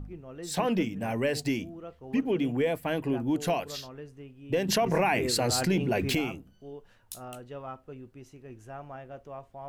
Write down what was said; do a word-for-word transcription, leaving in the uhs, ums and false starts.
Sunday na rest day. People dey wear fine clothes go church, then chop rice and sleep like king. जब आपका UPSC का exam आएगा तो आप